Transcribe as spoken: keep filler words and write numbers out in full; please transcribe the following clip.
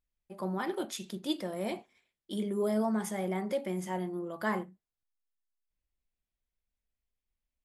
como algo chiquitito, ¿eh? Y luego más adelante pensar en un local.